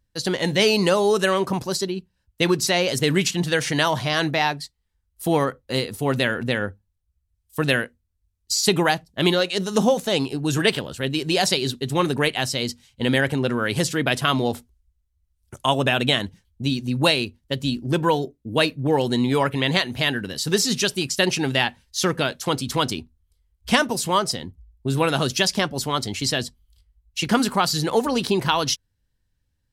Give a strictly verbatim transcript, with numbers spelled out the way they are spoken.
system, and they know their own complicity, they would say, as they reached into their Chanel handbags for uh, for their their for their cigarette. I mean, like the, the whole thing, it was ridiculous, right? The, the essay is it's one of the great essays in American literary history by Tom Wolfe, all about, again, the the way that the liberal white world in New York and Manhattan pandered to this. So this is just the extension of that circa twenty twenty. Campbell Swanson was one of the hosts, Jess Campbell Swanson. She says she comes across as an overly keen college